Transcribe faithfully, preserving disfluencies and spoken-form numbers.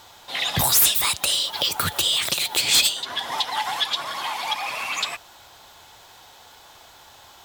Pour s'évader, écoutez R Q G.